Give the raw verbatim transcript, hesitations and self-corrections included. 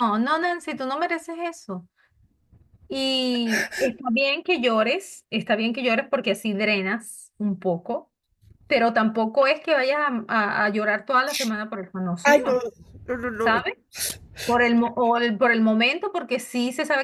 No, no, Nancy, tú no mereces eso. Y está bien que llores, está bien que llores porque así drenas un poco, pero tampoco es que vayas a, a- a llorar toda la semana por eso, no, Ay, no, señor, no, no, no. ¿sabe? Por el, mo- o el- por el momento, porque sí se sabe